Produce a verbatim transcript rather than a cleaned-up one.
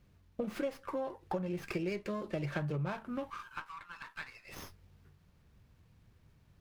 Un fresco con el esqueleto de Alejandro Magno adorna las paredes.